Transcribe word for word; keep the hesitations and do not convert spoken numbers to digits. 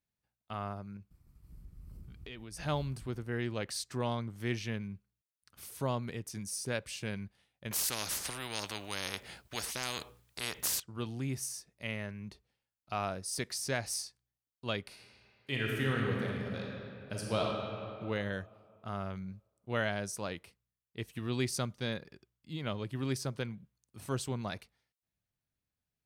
Um, it was helmed with a very like strong vision from its inception and saw through all the way. Without its release and uh, success, like interfering with any of it as well. Where, um, whereas like if you release something, you know, like you release something, the first one like